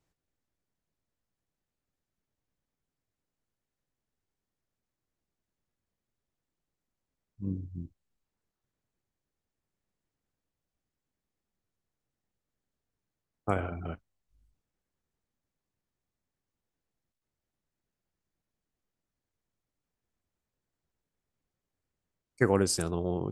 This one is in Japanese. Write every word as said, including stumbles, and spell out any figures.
うん。はいはいはい。結構あれですね、あの、